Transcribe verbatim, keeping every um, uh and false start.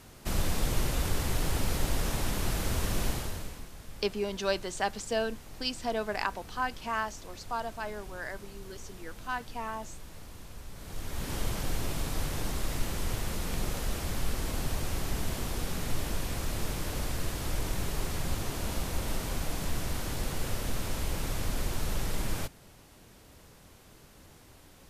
If you enjoyed this episode, please head over to Apple Podcasts or Spotify or wherever you listen to your podcasts.